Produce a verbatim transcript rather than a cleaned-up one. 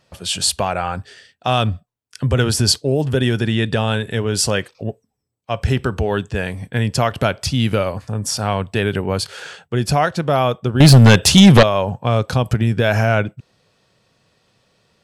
It's just spot on. Um, but it was this old video that he had done. It was like a paperboard thing. And he talked about TiVo. That's how dated it was. But he talked about the reason that TiVo, a company that had